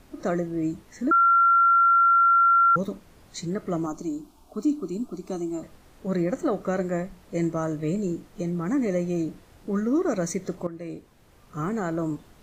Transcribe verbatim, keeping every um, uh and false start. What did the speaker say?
தழுவி சில போதும், சின்ன பிள்ளை மாதிரி குதி குதின்னு குதிக்காதீங்க, ஒரு இடத்துல உட்காருங்க என்பாள் வேணி என் மனநிலையை உள்ளூர ரசித்து கொண்டே. ஆனாலும்